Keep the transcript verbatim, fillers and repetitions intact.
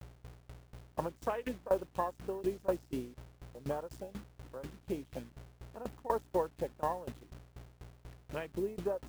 I'm excited by the possibilities I see for medicine, for education, and of course for technology. And I believe that